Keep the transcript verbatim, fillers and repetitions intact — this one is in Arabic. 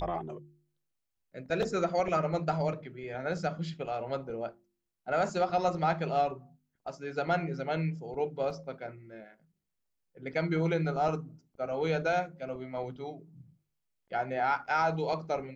الفراعنه بقى. انت لسه ده حوار الاهرامات، ده حوار كبير، انا لسه هخش في الاهرامات دلوقتي. انا بس بخلص معاك الارض. اصل زمان زمان في اوروبا يا اسطى كان اللي كان بيقول ان الارض كرويه ده كانوا بيموتوه، يعني قعدوا اكتر من